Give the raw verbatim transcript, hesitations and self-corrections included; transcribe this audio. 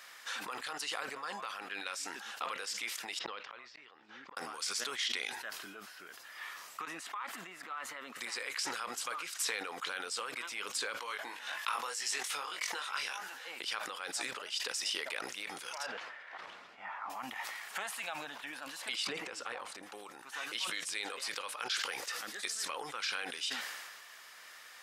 Man kann sich allgemein behandeln lassen, aber das Gift nicht neutralisieren. Man muss es durchstehen. Diese Echsen haben zwar Giftzähne, um kleine Säugetiere zu erbeuten, aber sie sind verrückt nach Eiern. Ich habe noch eins übrig, das ich ihr gern geben würde. Ich lege das Ei auf den Boden. Ich will sehen, ob sie darauf anspringt. Ist zwar unwahrscheinlich,